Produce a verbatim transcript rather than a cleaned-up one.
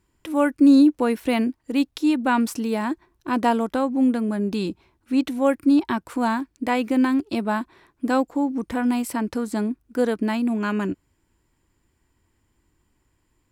व्हिटवर्थनि boyfriend Ricky वाम्सलीआ आदालतआव बुंदोंमोन दि व्हिटवर्थनि आखुआ दायगोनां एबा गावखौ बुथारनाय सानथौजों गोरोबनाय नङामोन।